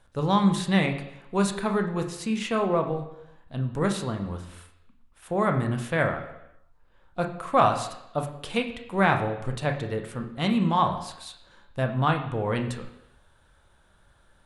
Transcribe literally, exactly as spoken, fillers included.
The long snake was covered with seashell rubble and bristling with foraminifera. A crust of caked gravel protected it from any mollusks that might bore into it.